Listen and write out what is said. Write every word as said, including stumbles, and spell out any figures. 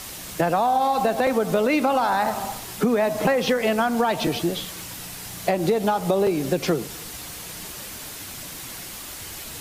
that all that they would believe a lie who had pleasure in unrighteousness and did not believe the truth.